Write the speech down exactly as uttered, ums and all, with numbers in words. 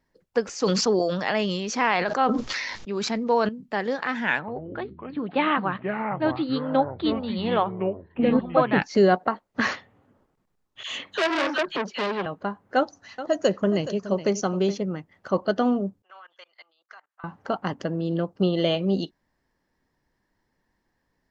ตึกสูงสูงอะไรอย่างงี้ใช่แล้วก็อยู่ชั้นบนแต่เรื่องอาหารเขาโอ้ก็ก็อยู่ยากว่ะเราจะยิงนกกินอย่างนี้เหรออยู่นกก็ติดข้างบนอ่ะเชื้อปะ ช่วงนั้นก็ติดเชื้ออยู่แล้วปะก็ถ้าเกิดคนไหนที่เขาเป็นซอมบี้ใช่ไหมเขาก็ต้องนอนเป็นอันนี้ก่อนปะก็อาจจะมีนกมีแร้งมีอีก